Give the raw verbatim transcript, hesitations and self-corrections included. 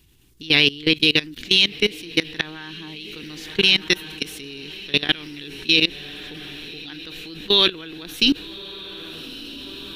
y ahí le llegan clientes y ella trabaja ahí con los clientes que se fregaron el pie jugando fútbol o algo así.